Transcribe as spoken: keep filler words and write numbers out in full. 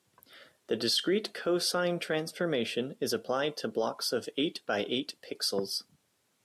The discrete cosine transformation is applied to blocks of eight by eight pixels.